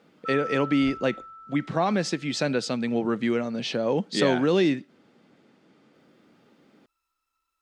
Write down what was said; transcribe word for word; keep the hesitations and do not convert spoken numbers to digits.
it, it'll be like, we promise if you send us something, we'll review it on the show. So yeah. really,